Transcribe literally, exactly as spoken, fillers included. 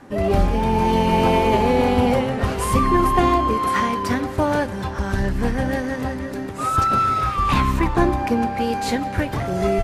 Signals that it's high time for the harvest. Every pumpkin, peach and prickly